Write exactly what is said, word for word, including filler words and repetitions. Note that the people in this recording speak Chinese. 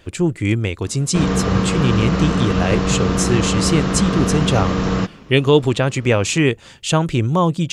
有助于美国经济从去年年底以来首次实现季度增长。人口普查局表示，商品贸易